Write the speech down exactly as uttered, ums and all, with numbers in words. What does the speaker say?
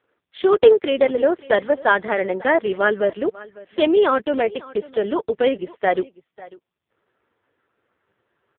Shooting క్రీడలలో సర్వసాధారణంగా రివాల్వర్లు, semi automatic పిస్టళ్లు ఉపయోగిస్తారు.